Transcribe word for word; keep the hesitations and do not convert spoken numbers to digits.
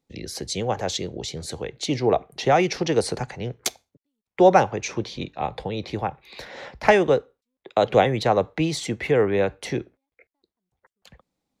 一个词，尽管它是一个五行词汇，记住了，只要一出这个词，它肯定多半会出题啊，同义替换。它有个呃短语叫做 be superior to，